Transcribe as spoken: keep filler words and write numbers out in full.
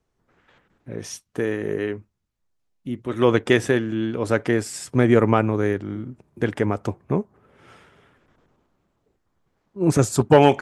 Este, y pues lo de que es el, o sea, que es medio hermano del, del que mató, ¿no? O sea, supongo